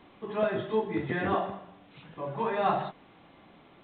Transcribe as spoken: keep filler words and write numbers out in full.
I'll try and stop you, Jenna. I've got you.